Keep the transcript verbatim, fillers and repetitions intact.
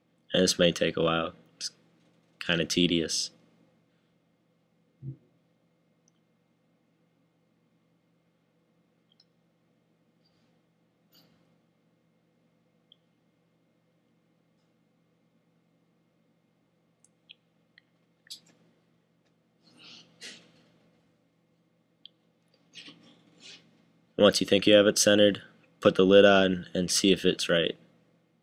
And this may take a while. It's kind of tedious. Once you think you have it centered, put the lid on and see if it's right.